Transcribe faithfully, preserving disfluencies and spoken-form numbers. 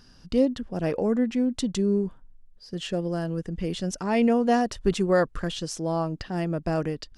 Did what I ordered you to do, said Chauvelin with impatience. I know that, but you were a precious long time about it.